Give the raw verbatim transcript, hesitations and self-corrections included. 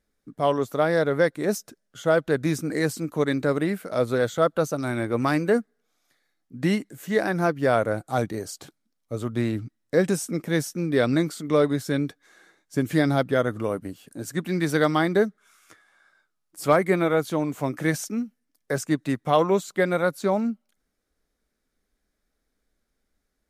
Paulus drei Jahre weg ist, schreibt er diesen ersten Korintherbrief, also er schreibt das an eine Gemeinde, die viereinhalb Jahre alt ist. Also die ältesten Christen, die am längsten gläubig sind, sind viereinhalb Jahre gläubig. Es gibt in dieser Gemeinde zwei Generationen von Christen. Es gibt die Paulus-Generation,